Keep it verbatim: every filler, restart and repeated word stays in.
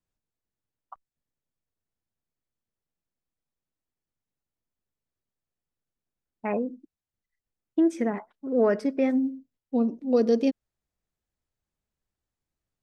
哎，听起来我这边我我的电